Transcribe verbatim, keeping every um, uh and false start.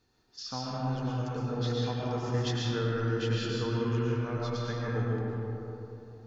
Salmon is one of the most popular fish in very delicious, though usually not sustainable.